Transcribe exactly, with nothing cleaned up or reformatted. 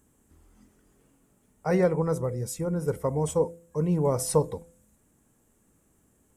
Hay algunas variaciones del famoso Oniwa Soto.